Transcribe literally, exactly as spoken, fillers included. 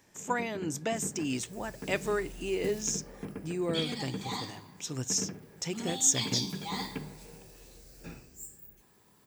friends, besties, whatever it is, you are thankful for them. So let's take that second